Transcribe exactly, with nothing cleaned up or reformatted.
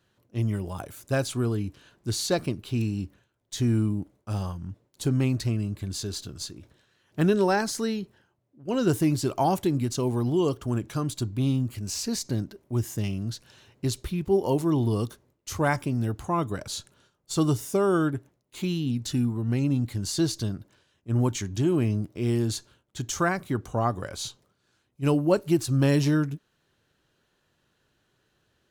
in your life. That's really the second key to, um, to maintaining consistency. And then lastly, one of the things that often gets overlooked when it comes to being consistent with things is people overlook tracking their progress. So the third key to remaining consistent in what you're doing is to track your progress. You know, what gets measured